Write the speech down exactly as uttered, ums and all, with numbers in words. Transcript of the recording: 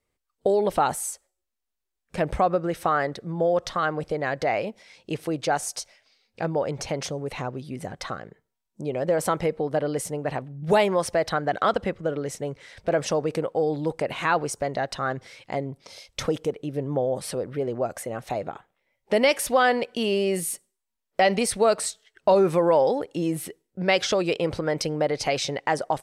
all of us can probably find more time within our day if we just are more intentional with how we use our time. You know, there are some people that are listening that have way more spare time than other people that are listening, but I'm sure we can all look at how we spend our time and tweak it even more so it really works in our favor. The next one is, and this works overall, is make sure you're implementing meditation as often